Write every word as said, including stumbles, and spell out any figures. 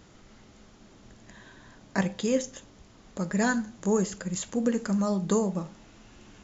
оркестр погран войск республика молдова